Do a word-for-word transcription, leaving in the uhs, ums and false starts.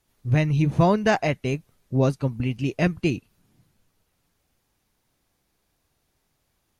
when he found the attic was completely empty.